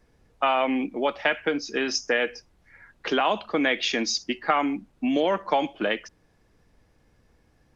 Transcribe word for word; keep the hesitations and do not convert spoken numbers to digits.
um, what happens is that cloud connections become more complex